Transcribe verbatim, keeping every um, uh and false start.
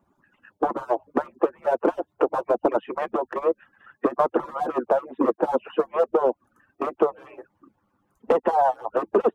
unos veinte días atrás, tomando conocimiento que en otro lugar del país está sucediendo esto de esta empresa